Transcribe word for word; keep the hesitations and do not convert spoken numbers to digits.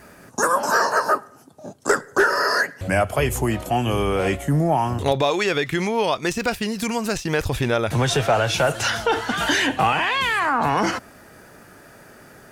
Mais après, il faut y prendre euh, avec humour. Hein. Oh bah oui, avec humour. Mais c'est pas fini, tout le monde va s'y mettre au final. Moi, je sais faire la chatte.